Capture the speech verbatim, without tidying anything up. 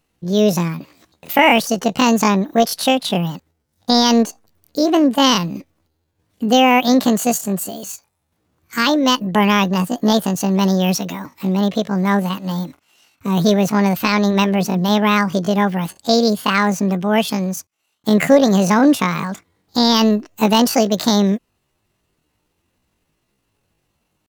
views on. First, it depends on which church you're in. And even then, there are inconsistencies. I met Bernard Nathanson many years ago, and many people know that name. Uh, he was one of the founding members of NARAL. He did over eighty thousand abortions, including his own child, and eventually became